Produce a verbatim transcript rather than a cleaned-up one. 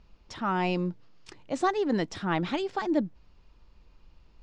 time, it's not even the time. How do you find the